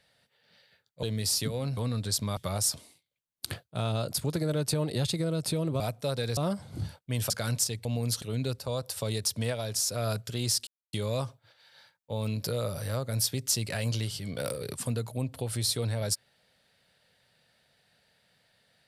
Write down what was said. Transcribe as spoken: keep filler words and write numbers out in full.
Mission und das macht Spaß. Äh, zweite Generation, erste Generation war Vater, der das, ah. das Ganze um uns gegründet hat, vor jetzt mehr als äh, dreißig Jahren. Und äh, ja, ganz witzig eigentlich äh, von der Grundprofession her als